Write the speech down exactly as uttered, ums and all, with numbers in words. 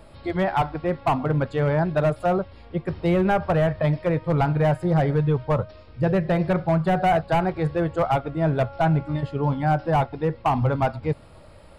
ਕਿਵੇਂ ਅੱਗ ਦੇ ਭਾਂਬੜ ਮਚੇ ਹੋਏ ਹਨ। ਦਰਅਸਲ ਇੱਕ ਤੇਲ ਨਾਲ ਭਰਿਆ ਟੈਂਕਰ ਇੱਥੋਂ ਲੰਘ ਰਿਹਾ ਸੀ ਹਾਈਵੇ ਦੇ ਉੱਪਰ। ਜਦ ਇਹ ਟੈਂਕਰ ਪਹੁੰਚਿਆ ਤਾਂ ਅਚਾਨਕ ਇਸ ਦੇ ਵਿੱਚੋਂ ਅੱਗ ਦੀਆਂ ਲਪਟਾਂ ਨਿਕਲਣੀਆਂ ਸ਼ੁਰੂ ਹੋਈਆਂ ਅਤੇ ਅੱਗ ਦੇ ਭਾਂਬੜ ਮਚ ਕੇ